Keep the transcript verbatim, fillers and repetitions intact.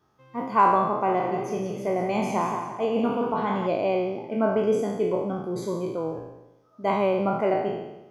At habang papalapit si Nick sa lamesa, ay inukupahan ni Yael ay mabilis ang tibok ng puso nito dahil magkalapit